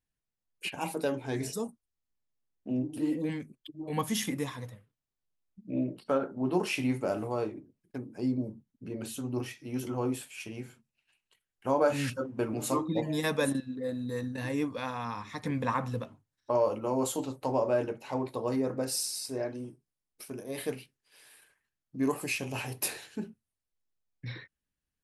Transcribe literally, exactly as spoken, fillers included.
مش عارفة تعمل حاجة. بالظبط. و... و... ومفيش في ايديها حاجه تانية. و... ف... ودور شريف بقى اللي هو كان أي بيمثلوا دور ش... يوسف اللي هو يوسف الشريف، اللي هو بقى امم الشاب وكيل المثقف. النيابه اللي, اللي هيبقى حاكم بالعدل بقى. اه اللي هو صوت الطبق بقى اللي بتحاول تغير، بس يعني في الآخر بيروح في الشلاحات.